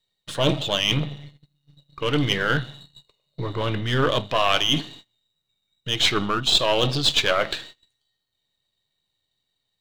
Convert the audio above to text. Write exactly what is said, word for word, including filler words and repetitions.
front plane, go to mirror. We're going to mirror a body. Make sure merge solids is checked.